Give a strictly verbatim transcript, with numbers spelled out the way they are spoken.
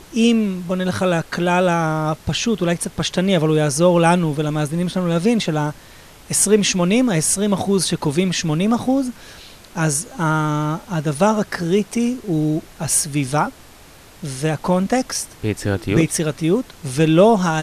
אם בוא נלך על הכלל הפשוט, אולי קצת פשטני, אבל הוא יעזור לנו ולמאזינים שלנו להבין, של ה-עשרים שמונים, ה-עשרים אחוז שקובעים שמונים אחוז, אז הדבר הקריטי הוא הסביבה והקונטקסט. ביצירתיות. ביצירתיות, ולא